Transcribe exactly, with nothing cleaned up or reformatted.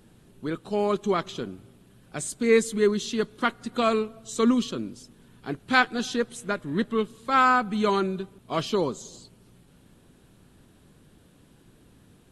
will call to action, a space where we share practical solutions and partnerships that ripple far beyond our shores.